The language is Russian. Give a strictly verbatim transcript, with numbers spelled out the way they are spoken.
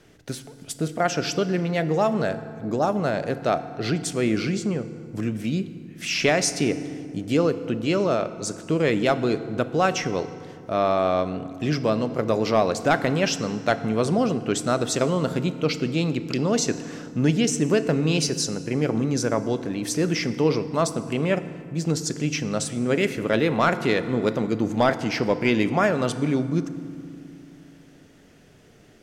Ты, ты спрашиваешь, что для меня главное? Главное – это жить своей жизнью в любви, в счастье и делать то дело, за которое я бы доплачивал, э, лишь бы оно продолжалось. Да, конечно, но так невозможно, то есть надо все равно находить то, что деньги приносит, но если в этом месяце, например, мы не заработали, и в следующем тоже, вот у нас, например, бизнес цикличен, у нас в январе, феврале, марте, ну в этом году в марте, еще в апреле и в мае у нас были убытки.